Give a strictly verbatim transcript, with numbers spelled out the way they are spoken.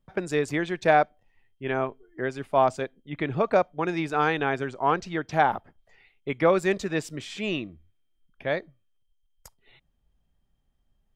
happens is, here's your tap, you know, here's your faucet. You can hook up one of these ionizers onto your tap. It goes into this machine, okay?